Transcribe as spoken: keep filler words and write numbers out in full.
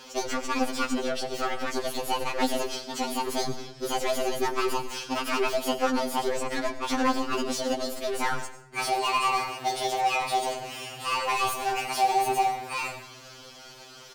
Saying Palestine is a captain of the European foreign policy is concerned about racism. In twenty seventeen, he says racism is not rampant. At that time, Rafik said Goldman said he was a problem, a troublemaker, and an issue that needs to be resolved. I should never ever been treated the way I was treated. And when I spoke, I should have listened to.